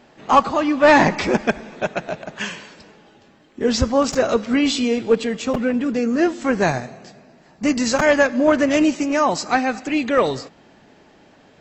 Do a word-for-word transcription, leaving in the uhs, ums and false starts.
I'll call you back. You're supposed to appreciate what your children do. They live for that. They desire that more than anything else. I have three girls.